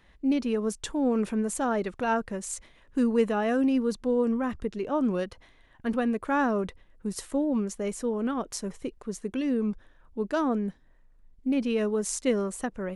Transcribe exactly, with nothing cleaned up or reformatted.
Nydia was torn from the side of Glaucus, who with Ione was borne rapidly onward, and when the crowd, whose forms they saw not, so thick was the gloom, were gone, Nydia was still separated.